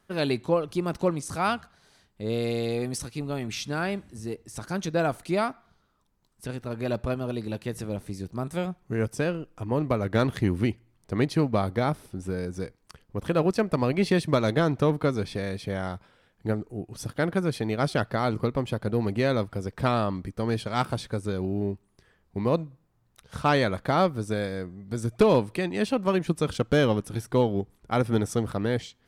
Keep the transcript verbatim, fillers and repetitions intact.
לי, כל, כמעט כל משחק, משחקים גם עם שניים, זה שחקן שיודע להפקיע, צריך להתרגל לפרמייר ליג, לקצב ולפיזיות. מנטבר? הוא יוצר המון בלגן חיובי. תמיד שהוא באגף, זה, זה, הוא מתחיל לרוץ שם, אתה מרגיש שיש בלגן טוב כזה, ש, שה, גם, הוא, הוא שחקן כזה שנראה שהקהל, כל פעם שהכדור מגיע אליו, כזה קם, פתאום יש רחש כזה, הוא, הוא מאוד חי על הקו, וזה, וזה טוב, כן, יש עוד דברים שהוא צריך לשפר, אבל צריך לזכור, הוא א' בן עשרים וחמש,